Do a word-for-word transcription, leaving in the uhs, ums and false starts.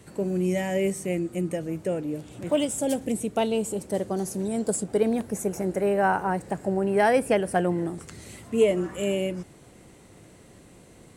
comunidades en, en territorio. ¿Cuáles son los principales este, reconocimientos y premios que se les entrega a estas comunidades y a los alumnos? Bien, eh,